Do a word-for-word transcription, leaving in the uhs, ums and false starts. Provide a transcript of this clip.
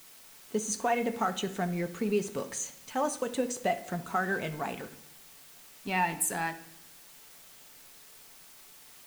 This is quite a departure from your previous books. Tell us what to expect from Carter and Ryder. Yeah, it's uh,